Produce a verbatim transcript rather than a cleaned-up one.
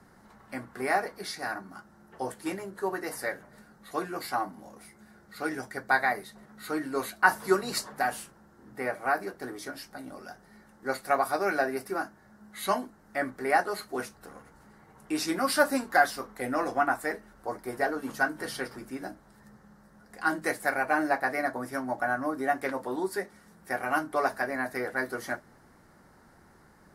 emplear ese arma, os tienen que obedecer, sois los amos, sois los que pagáis, sois los accionistas de Radio Televisión Española. Los trabajadores de la directiva son empleados vuestros. Y si no os hacen caso, que no los van a hacer, porque ya lo he dicho antes, se suicidan. Antes cerrarán la cadena como hicieron con Canal nueve, dirán que no produce, cerrarán todas las cadenas de Radio Televisión